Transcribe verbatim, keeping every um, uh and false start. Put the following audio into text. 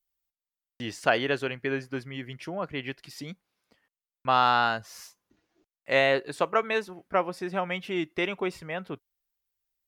de sair as Olimpíadas de dois mil e vinte e um, acredito que sim. Mas é só para mesmo para vocês realmente terem conhecimento,